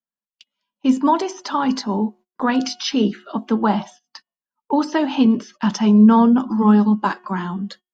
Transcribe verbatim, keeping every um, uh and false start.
His modest title, Great Chief of the West, also hints at a non-royal background.